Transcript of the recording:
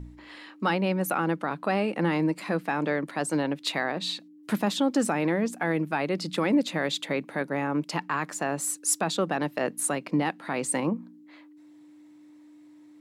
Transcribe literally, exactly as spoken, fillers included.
My name is Anna Brockway, and I am the co-founder and president of Chairish. Professional designers are invited to join the Chairish Trade Program to access special benefits like net pricing,